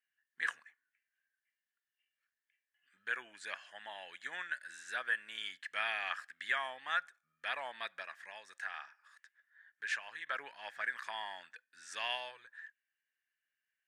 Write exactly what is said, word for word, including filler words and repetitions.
میخونیم: به روز همایون زو نیک بخت بیامد، برآمد بر افراز تخت. به شاهی بر او آفرین خواند زال،